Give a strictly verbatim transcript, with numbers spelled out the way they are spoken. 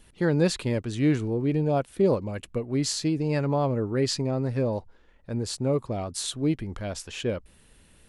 Here in this camp, as usual, we do not feel it much, but we see the anemometer racing on the hill and the snow clouds sweeping past the ship.